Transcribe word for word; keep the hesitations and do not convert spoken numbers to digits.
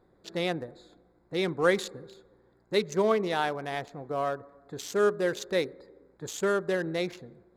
understand this. They embrace this. They join the Iowa National Guard to serve their state, to serve their nation,